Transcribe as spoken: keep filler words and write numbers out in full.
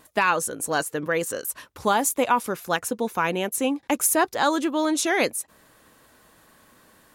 Thousands less than braces. Plus, they offer flexible financing, accept eligible insurance.